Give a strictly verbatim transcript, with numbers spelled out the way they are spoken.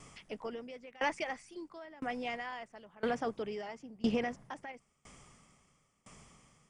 en Colombia llegar hacia las cinco de la mañana a desalojar a las autoridades indígenas hasta